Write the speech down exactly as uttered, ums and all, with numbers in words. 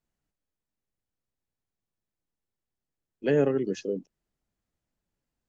لا يا راجل، مشروب.